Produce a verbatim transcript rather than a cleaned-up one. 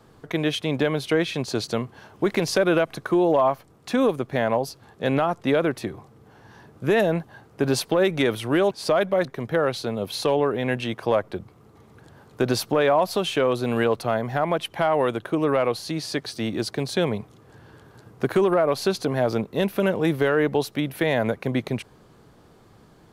Air conditioning demonstration system, we can set it up to cool off two of the panels and not the other two. Then the display gives real side-by-side comparison of solar energy collected. The display also shows in real time how much power the Coolerado C sixty is consuming. The Coolerado system has an infinitely variable speed fan that can be controlled.